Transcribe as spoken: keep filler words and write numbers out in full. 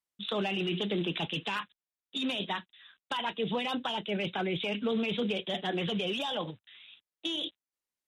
sola, límites entre Caquetá y Meta, para que fueran, para que restablecer los meses de, las mesas de diálogo. Y